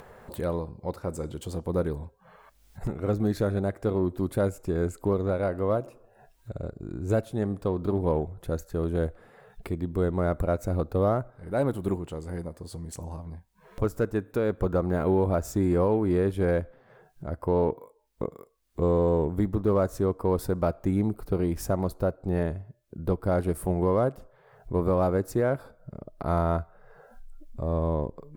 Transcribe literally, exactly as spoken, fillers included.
Tiaľ odchádzať, že čo sa podarilo. Rozmýšľam, že na ktorú tú časť skôr zareagovať. Začnem tou druhou časťou, že kedy bude moja práca hotová. Dajme tú druhú časť, hej, na to som myslel hlavne. V podstate to je podľa mňa úloha sí í ó, je, že ako o, o, vybudovať si okolo seba tím, ktorý samostatne dokáže fungovať vo veľa veciach a o,